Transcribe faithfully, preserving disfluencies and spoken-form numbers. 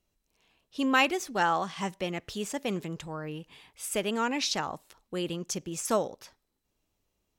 He might as well have been a piece of inventory sitting on a shelf waiting to be sold.